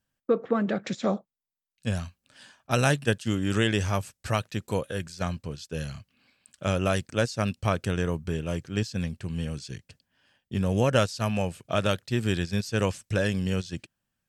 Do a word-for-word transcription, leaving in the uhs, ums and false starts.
Book one, Doctor Saul. Yeah. I like that you, you really have practical examples there. Uh, like, let's unpack a little bit, like listening to music. You know, what are some of other activities instead of playing music